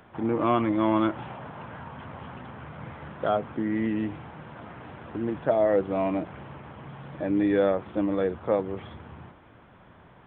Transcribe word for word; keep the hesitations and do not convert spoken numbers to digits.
The new awning on it. Got the, the new tires on it. And the uh, simulator covers.